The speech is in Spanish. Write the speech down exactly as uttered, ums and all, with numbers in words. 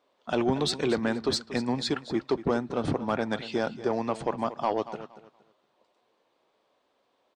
Algunos elementos en un circuito pueden transformar energía de una forma a otra.